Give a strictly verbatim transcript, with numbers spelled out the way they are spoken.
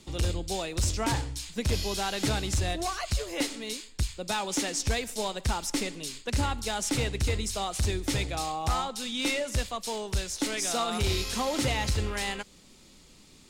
The little boy was strapped. The kid pulled out a gun, he said, "Why'd you hit me?" The barrel set straight for the cop's kidney. The cop got scared, the kid he starts to figure, I'll do years if I pull this trigger. So he cold dashed and ran